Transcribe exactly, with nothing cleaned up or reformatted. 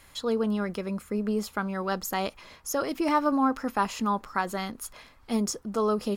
especially when you are giving freebies from your website. So if you have a more professional presence and the location